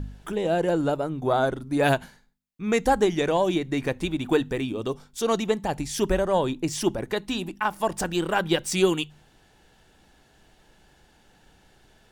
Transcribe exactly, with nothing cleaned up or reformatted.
nucleare all'avanguardia. Metà degli eroi e dei cattivi di quel periodo sono diventati supereroi e super cattivi a forza di radiazioni.